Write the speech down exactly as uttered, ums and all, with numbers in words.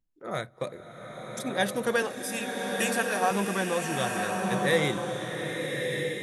Ah, cla- sim, acho que não cabe a nós. Se tem certo ou errado, não cabe a nós julgar, tá ligado? É, é ele.